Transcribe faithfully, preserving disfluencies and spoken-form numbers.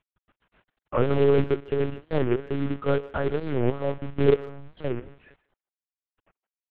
I don't like to change anything because I don't know how to do it.